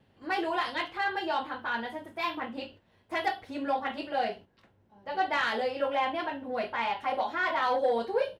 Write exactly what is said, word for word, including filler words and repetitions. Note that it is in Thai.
ไม่รู้แหละงั้นถ้าไม่ยอมทำตามนะฉันจะแจ้งพันทิปฉันจะพิมพ์ลงพันทิปเลยแล้วก็ด่าเลยโรงแรมเนี่ยมันห่วยแตกใครบอกห้าดาวโหทุย